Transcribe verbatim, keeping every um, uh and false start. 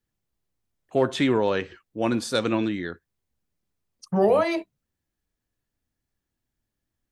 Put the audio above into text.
Poor T. Roy, one and seven on the year. Roy?